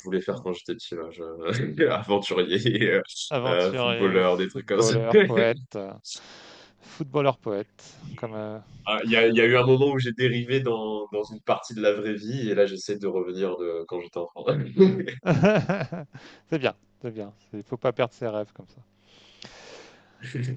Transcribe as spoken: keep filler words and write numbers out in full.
voulais faire quand j'étais petit, là. Je... Aventurier, euh, euh, Aventurier, footballeur, des trucs comme ça. footballeur, poète. euh, Footballeur, poète. Comme, euh, Ah, Il y a, il y a eu un moment où j'ai dérivé dans, dans une partie de la vraie vie, et là, j'essaie de revenir de quand j'étais enfant. C'est bien, c'est bien. Il faut pas perdre ses rêves comme ça.